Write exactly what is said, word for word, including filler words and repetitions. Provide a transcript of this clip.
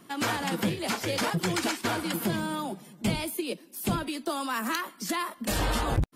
A maravilha chega com disposição. Desce, sobe, toma rajadão.